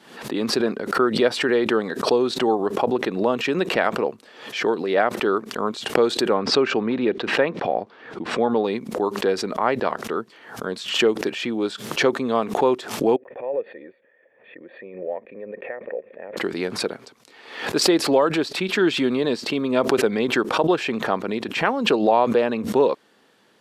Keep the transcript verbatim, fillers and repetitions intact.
The incident occurred yesterday during a closed-door Republican lunch in the Capitol. Shortly after, Ernst posted on social media to thank Paul, who formerly worked as an eye doctor. Ernst joked that she was choking on, quote, woke policies. She was seen walking in the Capitol after the incident. The state's largest teachers union is teaming up with a major publishing company to challenge a law banning books